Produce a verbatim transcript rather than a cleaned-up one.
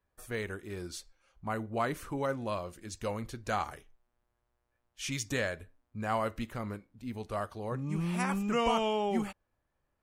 Vader is, my wife who I love is going to die. She's dead. Now I've become an evil Dark Lord. You have to no. buy... You ha-